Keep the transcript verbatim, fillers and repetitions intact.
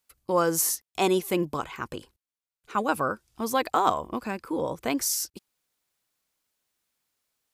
was anything but happy. However, I was like, oh, okay, cool, thanks.